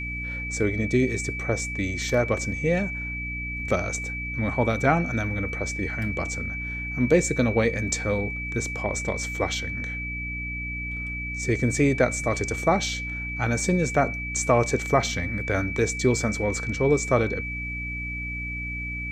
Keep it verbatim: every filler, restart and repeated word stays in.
So what we're going to do is to press the share button here first. I'm going to hold that down and then we're going to press the home button. I'm basically going to wait until this part starts flashing. So you can see that started to flash, and as soon as that started flashing, then this DualSense wireless controller started